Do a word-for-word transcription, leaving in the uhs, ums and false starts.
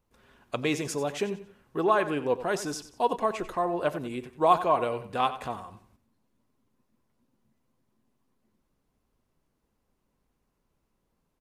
Amazing selection, reliably low prices, all the parts your car will ever need. rock auto dot com.